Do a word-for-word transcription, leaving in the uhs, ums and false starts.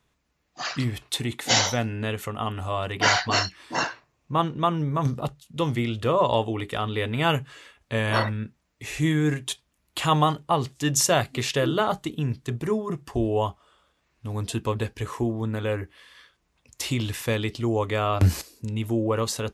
uttryck från vänner, från anhöriga, att man, man, man, man att de vill dö av olika anledningar. Um, hur kan man alltid säkerställa att det inte beror på någon typ av depression eller tillfälligt låga nivåer av